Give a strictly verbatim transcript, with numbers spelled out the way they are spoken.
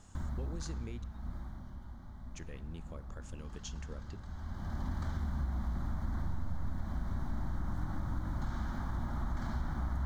What was it made yesterday? Nikolai Parfenovich interrupted.